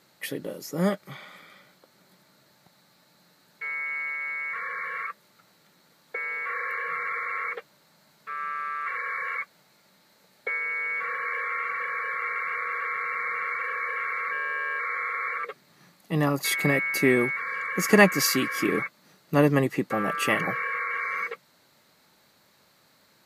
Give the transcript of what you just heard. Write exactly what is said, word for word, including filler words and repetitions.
actually does that. And now let's connect to, let's connect to C Q. Not as many people on that channel.